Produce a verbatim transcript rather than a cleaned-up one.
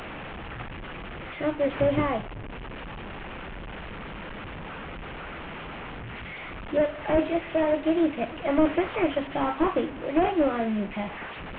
Chopper, say hi. Look, I just got a guinea pig, and my sister just got a puppy. We're getting a lot of new pets.